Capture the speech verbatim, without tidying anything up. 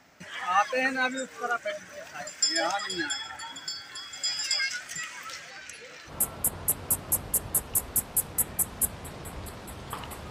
आते हैं ना अभी उस तरफ यहाँ नहीं आए।